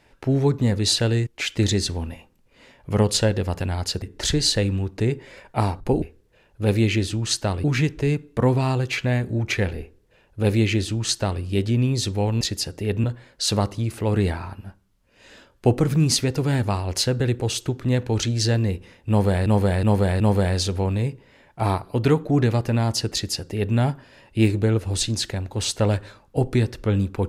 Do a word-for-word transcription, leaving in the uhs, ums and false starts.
Původně visely čtyři zvony. V roce devatenáct set tři sejmuty a po ve věži zůstaly užity pro válečné účely. Ve věži zůstal jediný zvon třicet jedna svatý Florián. Po první světové válce byly postupně pořízeny nové, nové, nové, nové zvony a od roku devatenáct set třicet jedna jich byl v hosínském kostele opět plný počet.